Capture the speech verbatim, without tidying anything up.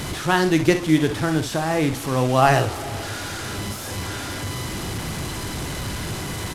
trying to get you to turn aside for a while.